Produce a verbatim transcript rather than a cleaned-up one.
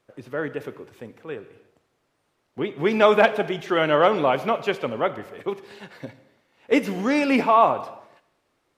it's very difficult to think clearly. We, we know that to be true in our own lives, not just on the rugby field. It's really hard